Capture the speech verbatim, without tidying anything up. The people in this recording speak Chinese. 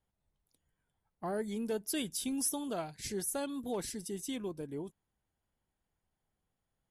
而赢得最轻松的是三破世界纪录的刘